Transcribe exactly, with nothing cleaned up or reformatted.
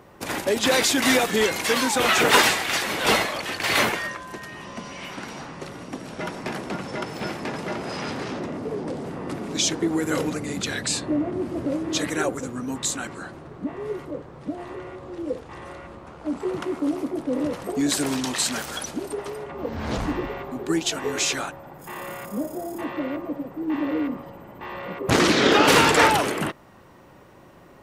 Ajax should be up here. Fingers on triggers. This should be where they're holding Ajax. Check it out with a remote sniper. Use the remote sniper. We'll breach on your shot. Go, go, go!